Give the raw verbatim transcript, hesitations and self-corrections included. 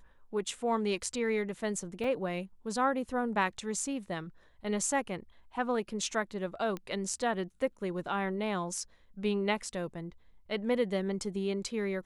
which formed the exterior defense of the gateway, was already thrown back to receive them, and a second, heavily constructed of oak and studded thickly with iron nails, being next opened, admitted them into the interior